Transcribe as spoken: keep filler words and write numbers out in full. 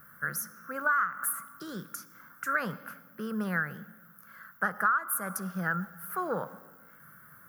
Relax, eat, drink, be merry. But God said to him, Fool,